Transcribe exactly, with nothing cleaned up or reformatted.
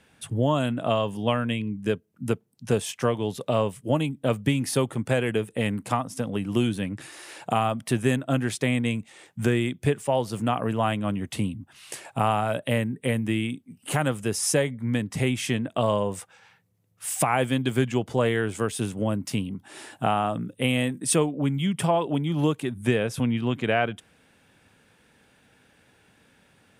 It's one of learning the the the struggles of wanting of being so competitive and constantly losing, um, to then understanding the pitfalls of not relying on your team, uh, and and the kind of the segmentation of five individual players versus one team. Um, and so when you talk, when you look at this, when you look at attitude,